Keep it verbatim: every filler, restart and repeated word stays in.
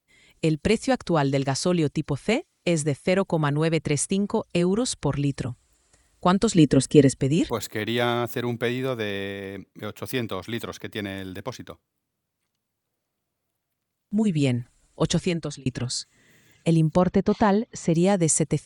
El precio actual del gasóleo tipo C es de cero coma novecientos treinta y cinco euros por litro. ¿Cuántos litros quieres pedir? Pues quería hacer un pedido de ochocientos litros que tiene el depósito. Muy bien, ochocientos litros. El importe total sería de setecientos